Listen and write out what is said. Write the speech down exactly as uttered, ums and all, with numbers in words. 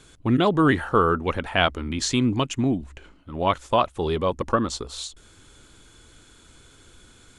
When Melbury heard what had happened, he seemed much moved, and walked thoughtfully about the premises.